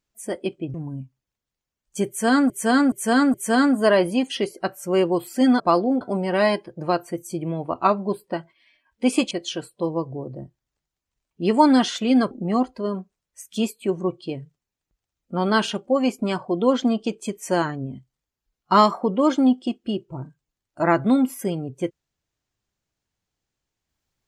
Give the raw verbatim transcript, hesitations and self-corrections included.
эпидемии. Тициан, Тициан, Тициан, Тициан, заразившись от своего сына Полум, умирает двадцать седьмого августа тысяча шестого года. Его нашли мертвым с кистью в руке. Но наша повесть не о художнике Тициане, а о художнике Пиппа, родном сыне Тициана.